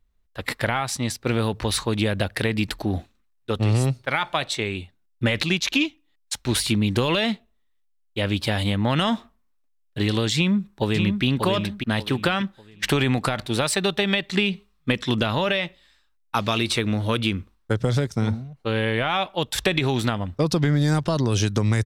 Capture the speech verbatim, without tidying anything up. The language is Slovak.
tak krásne z prvého poschodia dá kreditku do tej mm-hmm. strapačej metličky, spustí mi dole, ja vyťahnem ono, priložím, povie mi PIN kód, naťukám, štúrim mu kartu zase do tej metly, metlu dá hore a balíček mu hodím. To je perfektné. To je, ja od vtedy ho uznávam. Toto by mi nenapadlo, že do, met,